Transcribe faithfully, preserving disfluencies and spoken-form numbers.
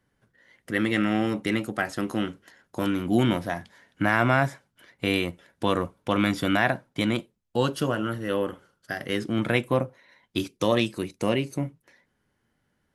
Créeme que no tiene comparación con, con ninguno. O sea, nada más eh, por, por mencionar, tiene ocho balones de oro. O sea, es un récord histórico, histórico.